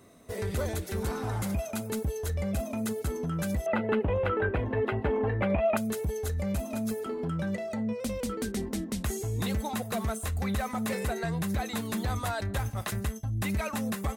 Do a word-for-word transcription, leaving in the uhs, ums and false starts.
Nikumbuka masiku ya mapesa na nkali mnyamata Ikalupa